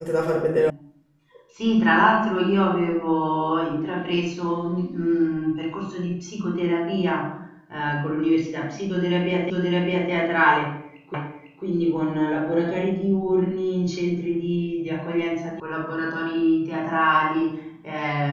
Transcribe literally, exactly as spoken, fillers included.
da far vedere. Sì, tra l'altro io avevo intrapreso un, un percorso di psicoterapia eh, con l'università, psicoterapia, psicoterapia teatrale, quindi con laboratori diurni in centri di, di accoglienza, con laboratori teatrali, eh,